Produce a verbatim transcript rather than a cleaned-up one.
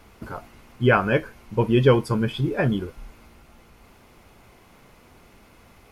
Janek, bo wiedział, co myśli Emil.